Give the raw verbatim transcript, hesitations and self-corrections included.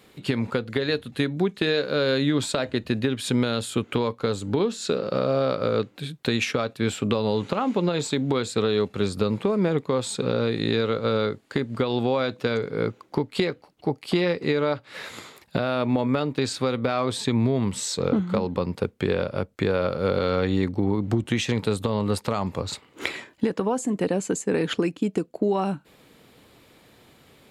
Tikim, kad galėtų tai būti, jūs sakėte, dirbsime su tuo, kas bus, tai šiuo atveju su Donaldu Trumpu, na, jisai buvęs yra jau prezidentu Amerikos ir kaip galvojate, kokie, kokie yra momentai svarbiausi mums, mhm. kalbant apie, apie, jeigu būtų išrinktas Donaldas Trumpas? Lietuvos interesas yra išlaikyti kuo